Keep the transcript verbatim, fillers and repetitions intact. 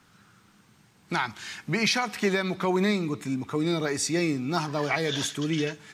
نعم، بإشارتك إلى مكونين، قلت المكونين الرئيسيين، نهضة ورعاية دستورية.